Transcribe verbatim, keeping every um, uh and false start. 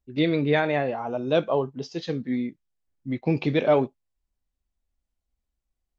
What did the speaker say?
الجيمنج يعني على اللاب او البلاي ستيشن بي... بيكون كبير قوي.